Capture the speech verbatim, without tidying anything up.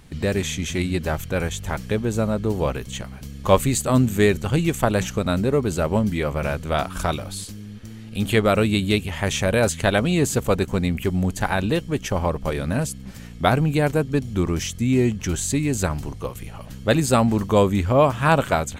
در شیشه‌ای دفترش تقه بزند و وارد شود. کافی است آن وردهای فلج کننده را به زبان بیاورد و خلاص. اینکه برای یک حشره از کلمه استفاده کنیم که متعلق به چهار پایان است، برمیگردد به درشتی جثه زنبورگاوی ها. ولی زنبورگاوی ها هر قدر